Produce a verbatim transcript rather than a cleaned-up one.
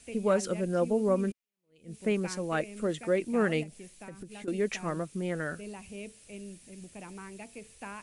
He was of a noble Roman family and famous alike for his great learning and peculiar charm of manner.